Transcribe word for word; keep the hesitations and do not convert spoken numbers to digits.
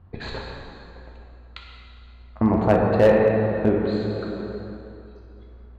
I'm gonna type tech, oops.